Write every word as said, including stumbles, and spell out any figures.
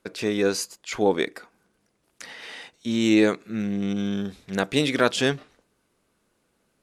karcie jest człowiek. I mm, na pięć graczy